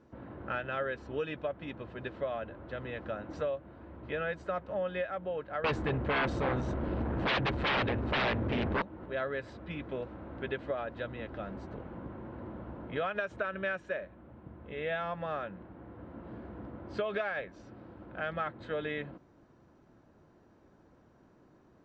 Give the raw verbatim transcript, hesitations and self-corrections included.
and arrest a whole heap of people for defraud Jamaicans. So, you know, it's not only about arresting persons for defrauding foreign people. We arrest people for defraud Jamaicans too. You understand me I say? Yeah, man. So guys, I'm actually